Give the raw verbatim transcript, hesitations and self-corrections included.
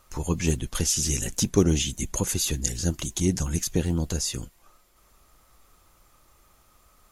pour objet de préciser la typologie des professionnels impliqués dans l'expérimentation.